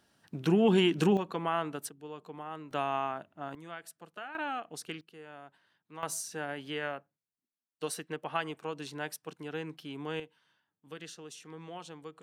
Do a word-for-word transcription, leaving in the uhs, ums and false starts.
Другий, друга команда – це була команда New-експортера, оскільки в нас є досить непогані продажі на експортні ринки, і ми вирішили, що ми можемо використати